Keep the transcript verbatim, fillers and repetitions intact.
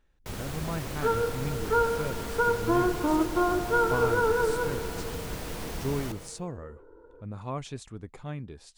Whenever my hands mingle thirst with news, fire with spirit, joy with sorrow, and the harshest with the kindest,